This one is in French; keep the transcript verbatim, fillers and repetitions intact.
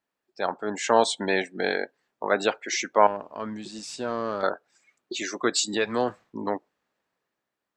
C'était un peu une chance, mais je mais on va dire que je suis pas un, un musicien euh, qui joue quotidiennement. Donc